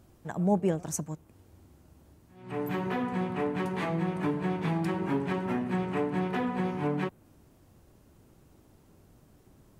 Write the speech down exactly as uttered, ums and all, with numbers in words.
mobil tersebut.